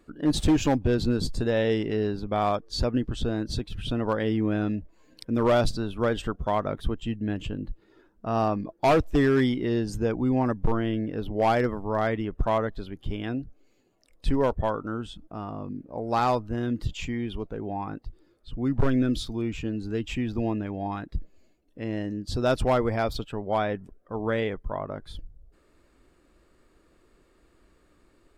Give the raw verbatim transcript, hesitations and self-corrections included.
institutional business today is about seventy percent, sixty percent of our A U M, and the rest is registered products, which you'd mentioned. Um, our theory is that we want to bring as wide of a variety of product as we can to our partners, um, allow them to choose what they want. So we bring them solutions, they choose the one they want, and so that's why we have such a wide array of products.